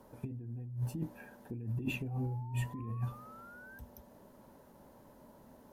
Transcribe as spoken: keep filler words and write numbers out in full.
est de même type que la déchirure musculaire.